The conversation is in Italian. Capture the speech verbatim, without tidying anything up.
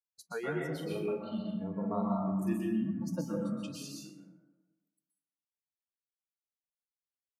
esperienza sulla panchina romana Bezzelini la stagione successiva.